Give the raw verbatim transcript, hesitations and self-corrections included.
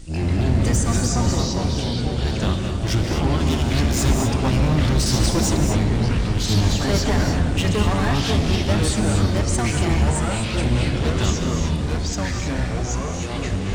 Descente Attends, je prends zéro trois deux cent soixante-deux. Retard, je te rends à neuf cent quinze. neuf cent quinze.